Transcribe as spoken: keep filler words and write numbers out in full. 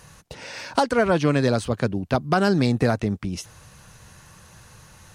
Altra ragione della sua caduta, banalmente la tempistica.